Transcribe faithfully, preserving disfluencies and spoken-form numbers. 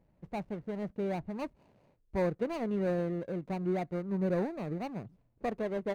estas secciones que hacemos, ¿por qué no ha venido el, el candidato número uno, digamos? Porque desde